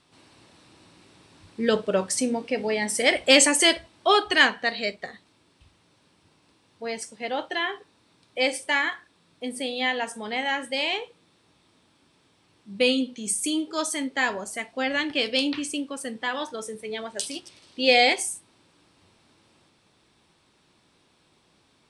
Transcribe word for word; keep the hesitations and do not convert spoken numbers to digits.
Lo próximo que voy a hacer es hacer otra tarjeta. Voy a escoger otra. Esta enseña las monedas de veinticinco centavos. ¿Se acuerdan que veinticinco centavos los enseñamos así? diez,